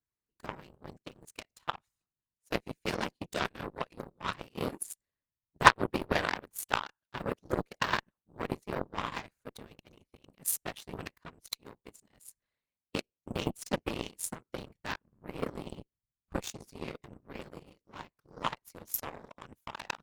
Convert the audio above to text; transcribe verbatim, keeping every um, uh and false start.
going when things get tough. So if you feel like you don't know what your why is, that would be where I would start. I would look at what is your why for doing anything, especially when it comes to your business. It needs to be something that really pushes you and really like lights your soul on fire.